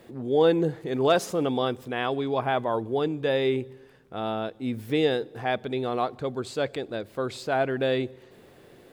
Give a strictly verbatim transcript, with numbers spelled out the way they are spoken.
One, in less than a month now, we will have our one-day uh, event happening on October second, that first Saturday.